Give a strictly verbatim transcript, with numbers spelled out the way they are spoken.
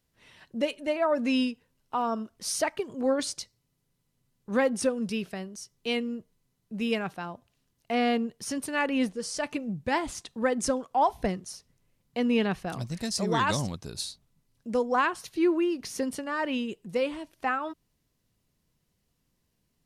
They they are the um, second worst red zone defense in the N F L. And Cincinnati is the second best red zone offense in the N F L. I think I see the where last, you're going with this. The last few weeks, Cincinnati, they have found